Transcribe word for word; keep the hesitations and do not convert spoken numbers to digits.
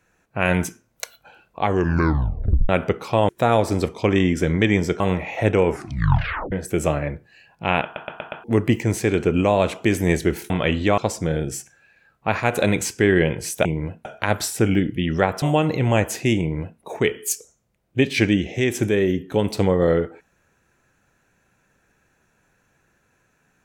And I remember I'd become thousands of colleagues and millions of young head of design at would be considered a large business with a young customers. I had an experience that absolutely rattled. Someone in my team quit. Literally here today, gone tomorrow.